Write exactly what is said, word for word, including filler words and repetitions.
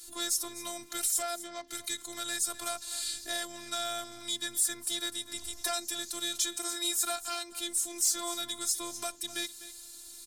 Questo non per Fabio, ma perché, come lei saprà, è un, un idem sentire di, di, di tanti elettori del centro-sinistra, anche in funzione di questo battibecco